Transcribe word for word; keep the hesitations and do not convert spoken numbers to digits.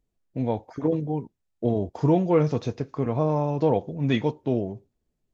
뭔가 그런 걸, 어, 그런 걸 해서 재테크를 하더라고. 근데 이것도